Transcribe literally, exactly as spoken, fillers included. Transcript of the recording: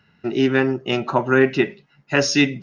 even incorporated Hasidic